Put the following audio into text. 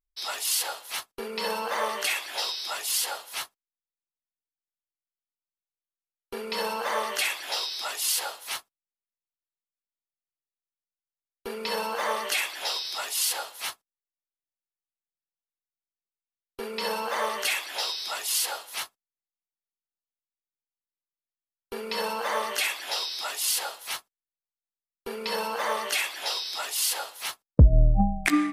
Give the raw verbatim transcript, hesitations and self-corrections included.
myself. No, I can't help myself. No, I can't help myself. No, I can't help myself. No, I can't help myself. No, I can't help myself. No, I can't help myself.